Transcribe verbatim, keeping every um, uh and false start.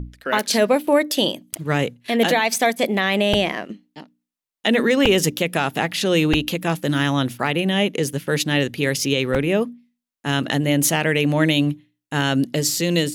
Correct. October fourteenth. Right. And the drive uh, starts at nine a.m. Yeah. And it really is a kickoff. Actually, we kick off the Nile on Friday night is the first night of the P R C A rodeo. Um, and then Saturday morning, um, as soon as